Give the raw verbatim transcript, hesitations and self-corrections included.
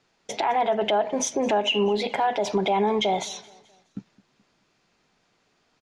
Er ist einer der bedeutendsten deutschen Musiker des modernen Jazz.